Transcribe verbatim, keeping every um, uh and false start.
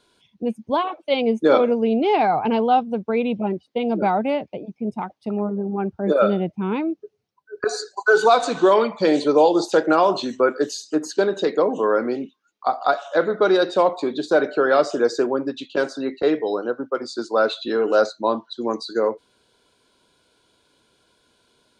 This Black thing is yeah. totally new. And I love the Brady Bunch thing yeah. about it, that you can talk to more than one person yeah. at a time. There's, there's lots of growing pains with all this technology, but it's it's going to take over. I mean, I, I, everybody I talk to, just out of curiosity, I say, when did you cancel your cable? And everybody says last year, last month, two months ago.